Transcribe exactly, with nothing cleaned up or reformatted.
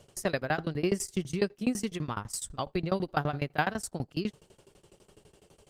celebrado neste dia quinze de março. Na opinião do parlamentar, as conquistas